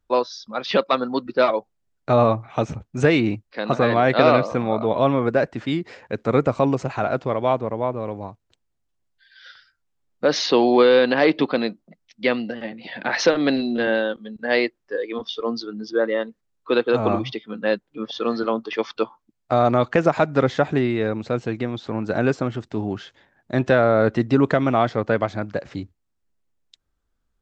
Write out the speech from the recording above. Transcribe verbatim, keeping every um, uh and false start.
خلاص ما عرفش يطلع من المود بتاعه. اه حصل زيي، كان حصل معايا يعني كده نفس الموضوع. اه اول ما بدأت فيه اضطريت اخلص الحلقات ورا بعض ورا بعض ورا بعض. بس ونهايته كانت جامدة يعني، أحسن من من نهاية جيم اوف ثرونز بالنسبة لي يعني. كده كده كله اه بيشتكي من نهاية جيم اوف ثرونز لو أنت شفته. انا كذا حد رشح لي مسلسل جيم اوف ثرونز، انا لسه ما شفتهوش. انت تديله كام من عشرة طيب عشان ابدأ فيه؟